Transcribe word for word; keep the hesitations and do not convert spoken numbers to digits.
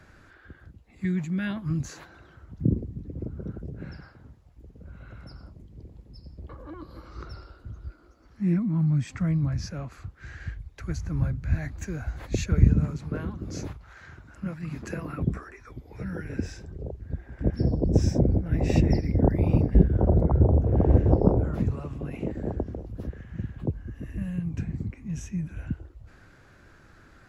Huge mountains. Yeah, I almost strained myself, twisting my back to show you those mountains. I don't know if you can tell how pretty the water is. It's a nice shade of green, very lovely. And can you see the